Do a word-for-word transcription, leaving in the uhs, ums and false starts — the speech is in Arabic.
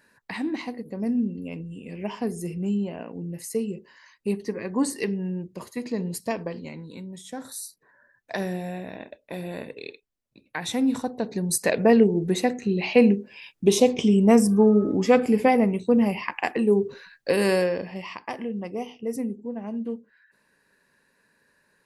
أهم حاجة كمان يعني الراحة الذهنية والنفسية، هي بتبقى جزء من التخطيط للمستقبل. يعني إن الشخص آه آه عشان يخطط لمستقبله بشكل حلو، بشكل يناسبه، وشكل فعلا يكون هيحقق له آه هيحقق له النجاح، لازم يكون عنده